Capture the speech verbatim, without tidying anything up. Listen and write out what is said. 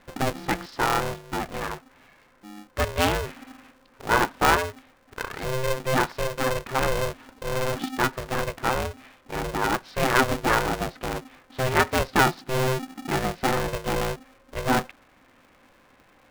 about sex songs, but you know, good game, a lot of fun. Uh, new D L C is going to be coming, new stuff is going to be coming, and uh, let's see how we download this game. So you have to install Steam, as I said at the beginning. You look,